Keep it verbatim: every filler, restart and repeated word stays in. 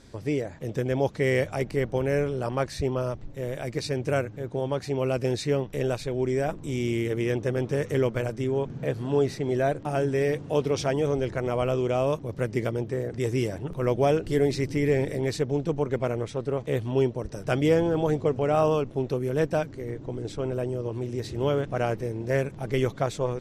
días. Entendemos que hay que poner la máxima, eh, hay que centrar eh, como máximo la atención en la seguridad y evidentemente el operativo es muy similar al de otros años donde el carnaval ha durado pues prácticamente diez días, ¿no? Con lo cual quiero insistir en, en ese punto porque para nosotros es muy importante. También hemos incorporado el punto violeta que comenzó en el año dos mil diecinueve para atender aquellos casos